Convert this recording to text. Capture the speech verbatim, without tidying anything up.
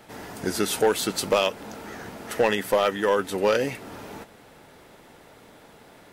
is this horse that's about twenty-five yards away.